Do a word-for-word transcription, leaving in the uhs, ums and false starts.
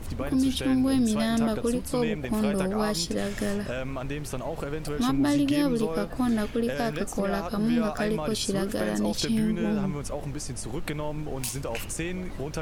Ku mitumbu emiramba kuliko obukondo obwa kiragala. Mabbali ga buli kakonda kuliko akakoola kamu nga kaliko kiragala ne kyenvu.